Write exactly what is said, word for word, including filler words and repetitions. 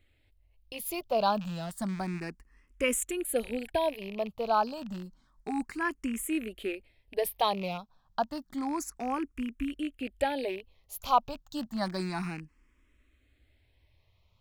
ਇਸੇ ਤਰ੍ਹਾਂ ਦੀਆਂ ਸਬੰਧਤ ਟੈਸਟਿੰਗ ਸਹੂਲਤਾਂ ਵੀ ਮੰਤਰਾਲੇ ਦੇ ਓਖਲਾ ਟੀਸੀ ਵਿਖੇ ਦਸਤਾਨਿਆਂ ਅਤੇ ਕਲੋਜ਼ ਆਲ ਪੀਪੀਈ ਕਿੱਟਾਂ ਲਈ ਸਥਾਪਿਤ ਕੀਤੀਆਂ ਗਈਆਂ ਹਨ।